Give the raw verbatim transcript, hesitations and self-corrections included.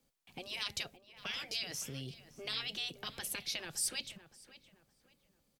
and you have to arduously navigate up a section of switch